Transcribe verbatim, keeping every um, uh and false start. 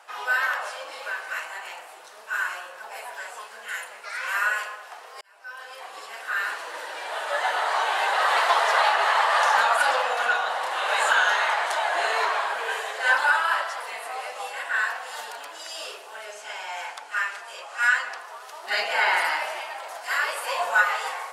เพราะว่าชื่อในวางขายตำแหน่งสินทั่วไปเข้าไปสมาชิกทำงานได้แล้วก็เลขนี้นะคะน้องสมุนเหรอไม่ใช่แล้วก็ในเฟซนี้นะคะมีพี่ๆโมเดลแชร์ทางเจ็ดท่านได้แก่ได้เซ็นไว้